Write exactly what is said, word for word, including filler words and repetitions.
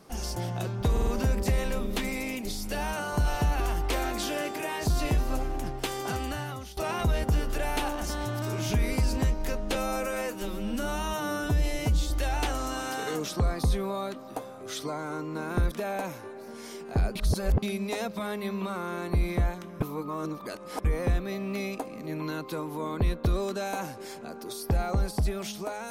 Оттуда, где любви не стало. Как же красиво она ушла в этот раз, в ту жизнь, о которой давно мечтала. Ты ушла сегодня, ушла навсегда. Отказать непонимания, вагон в год времени, не на того, не туда. От усталости ушла.